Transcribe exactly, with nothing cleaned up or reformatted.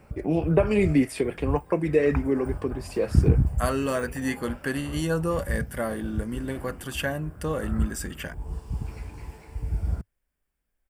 Dammi un indizio perché non ho proprio idea di quello che potresti essere. Allora ti dico, il periodo è tra il millequattrocento e il milleseicento.